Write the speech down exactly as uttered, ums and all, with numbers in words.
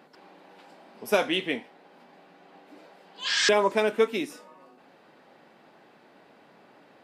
What's that beeping? John, what kind of cookies?